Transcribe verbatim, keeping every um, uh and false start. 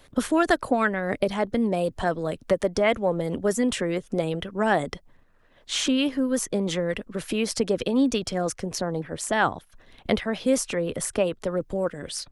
Before the coroner, it had been made public that the dead woman was in truth named Rudd. She who was injured refused to give any details concerning herself, and her history escaped the reporters.